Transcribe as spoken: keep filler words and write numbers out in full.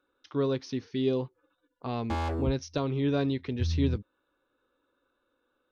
Skrillexy feel. Um, when it's down here, then you can just hear the